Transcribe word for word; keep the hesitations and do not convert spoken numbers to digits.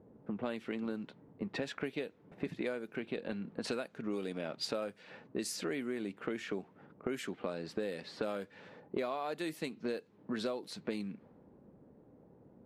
from playing for England in Test cricket, fifty over cricket, and, and so that could rule him out. So there's three really crucial crucial players there. So yeah, I do think that results have been